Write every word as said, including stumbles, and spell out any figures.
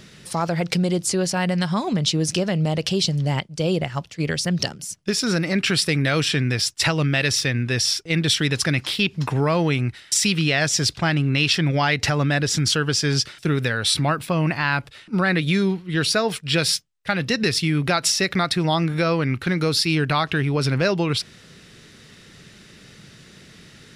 Father had committed suicide in the home, and she was given medication that day to help treat her symptoms. This is an interesting notion, this telemedicine, this industry that's going to keep growing. C V S is planning nationwide telemedicine services through their smartphone app. Miranda, you yourself just kind of did this. You got sick not too long ago and couldn't go see your doctor. He wasn't available.